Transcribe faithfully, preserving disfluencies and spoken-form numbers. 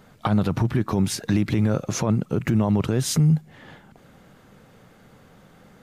einer der Publikumslieblinge von Dynamo Dresden.